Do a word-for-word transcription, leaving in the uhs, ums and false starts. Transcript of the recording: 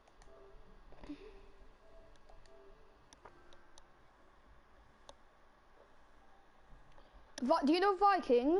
Do you know Vikings?